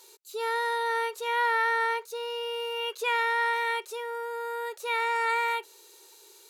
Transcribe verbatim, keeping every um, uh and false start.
キャーキャーキーキャーキューキャー